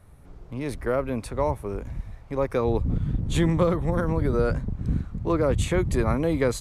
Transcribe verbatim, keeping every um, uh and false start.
He just grabbed it and took off with it. He like a little June bug worm. Look at that. Little guy choked it. I know you guys